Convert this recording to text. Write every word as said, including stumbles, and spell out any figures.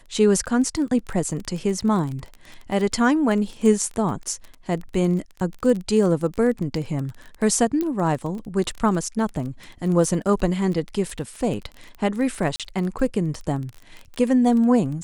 She was constantly present to his mind, at a time when his thoughts had been a good deal of a burden to him. Her sudden arrival, which promised nothing, and was an open-handed gift of fate, had refreshed and quickened them, given them wings,